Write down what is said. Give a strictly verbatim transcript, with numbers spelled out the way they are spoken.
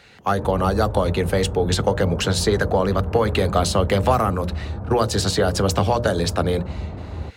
Aikoinaan jakoikin Facebookissa kokemuksensa siitä, kun olivat poikien kanssa oikein varannut Ruotsissa sijaitsevasta hotellista, niin